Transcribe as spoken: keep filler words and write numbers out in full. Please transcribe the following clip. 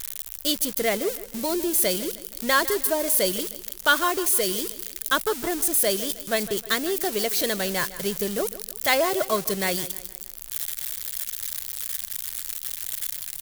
ఈ చిత్రాలు బూందీ శైలి, నాథద్వార శైలి, పహాడీ శైలి, అపభ్రంశ శైలి వంటి అనేక విలక్షణమైన రీతుల్లో తయారు అవుతున్నాయి.